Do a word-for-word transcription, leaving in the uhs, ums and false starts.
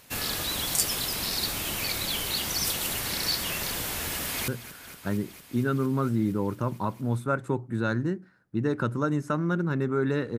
Hani inanılmaz iyiydi ortam. Atmosfer çok güzeldi. Bir de katılan insanların hani böyle